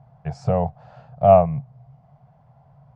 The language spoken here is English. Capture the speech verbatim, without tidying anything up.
So, um,